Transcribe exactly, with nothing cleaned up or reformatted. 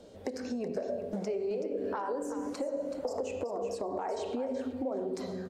Betrieb, D als T ausgesprochen, zum Beispiel Mund.